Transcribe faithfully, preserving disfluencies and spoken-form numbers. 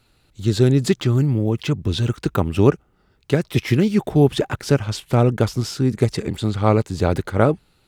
یہ زٲنِتھ ز چٲنۍ موج چھےٚ بُزرگ تہٕ کمزور، کیٛاہ ژےٚ چھُے نا یہ خوف ز اکثر ہسپتال گژھنہٕ سۭتۍ گژھِ أمۍ سٕنٛز حالت زیادٕ خراب؟